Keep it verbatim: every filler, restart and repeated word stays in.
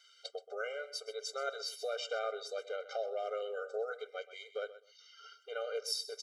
brands. I mean, it's not as fleshed out as like a Colorado or Oregon might be, but you know, it's it's